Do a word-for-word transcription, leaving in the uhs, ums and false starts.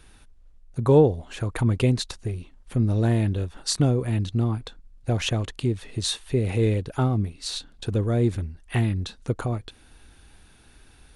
The Gaul shall come against thee from the land of snow and night. Thou shalt give his fair-haired armies to the raven and the kite.